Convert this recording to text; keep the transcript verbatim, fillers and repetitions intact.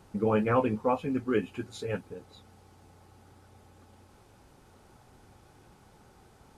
going out and crossing the bridge to the sand pits.